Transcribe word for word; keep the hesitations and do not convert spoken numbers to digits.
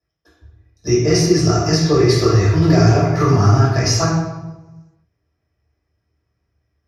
Li estis la esploristo de hungara, rumana kaj saksa